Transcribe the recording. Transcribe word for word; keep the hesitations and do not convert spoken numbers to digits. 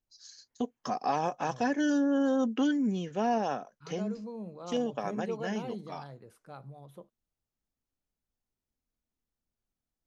そっか、あ、上がうん。る分には上が天る分はも井があう天井まりないがないじゃなのか。いですか。もうそ、